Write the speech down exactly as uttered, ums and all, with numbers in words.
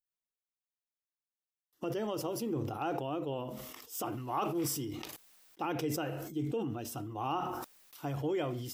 或者我首先同大家講一個神話故事，但其實亦都唔係神話，係好有意思